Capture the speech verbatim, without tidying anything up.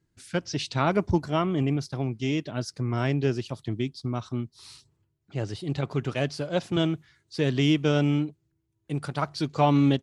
vierzig-Tage-Programm, in dem es darum geht, als Gemeinde sich auf den Weg zu machen, ja, sich interkulturell zu öffnen, zu erleben, in Kontakt zu kommen mit